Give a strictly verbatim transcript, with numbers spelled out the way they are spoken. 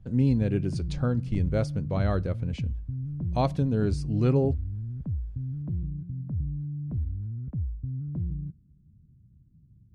mean that it is a turnkey investment by our definition. Often there is little